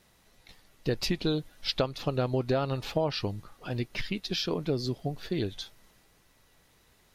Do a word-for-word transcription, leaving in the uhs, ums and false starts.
Der Titel stammt von der modernen Forschung, eine kritische Untersuchung fehlt.